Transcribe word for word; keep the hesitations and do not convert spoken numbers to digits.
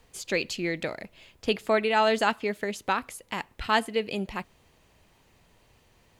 straight to your door. Take forty dollars off your first box at positive impact.